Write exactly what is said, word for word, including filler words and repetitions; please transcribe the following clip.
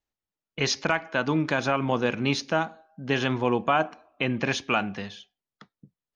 Es tracta d'un casal modernista desenvolupat en tres plantes.